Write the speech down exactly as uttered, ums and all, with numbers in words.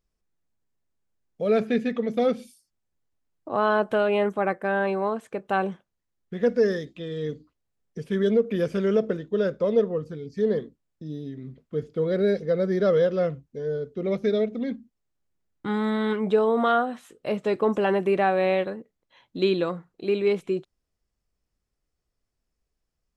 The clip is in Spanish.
Hola Stacy, ¿cómo estás? Ah, todo bien por acá. ¿Y vos qué tal? Fíjate que estoy viendo que ya salió la película de Thunderbolts en el cine y pues tengo gana- ganas de ir a verla. Eh, ¿tú la vas a ir a ver también? Mm, yo más estoy con planes de ir a ver Lilo, Lilo y Stitch.